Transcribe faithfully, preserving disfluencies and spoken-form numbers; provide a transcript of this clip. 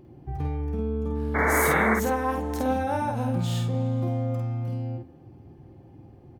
Things I touch